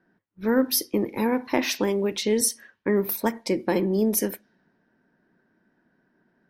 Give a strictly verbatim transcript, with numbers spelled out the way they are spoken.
Verbs in Arapesh languages are inflected by means of